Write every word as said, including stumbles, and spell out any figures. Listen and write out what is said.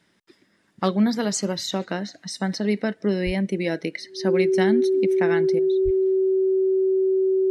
Algunes de les seves soques es fan servir per produir antibiòtics, saboritzants i fragàncies.